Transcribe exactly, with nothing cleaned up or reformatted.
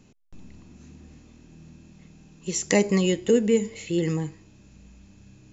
искать на ютубе фильмы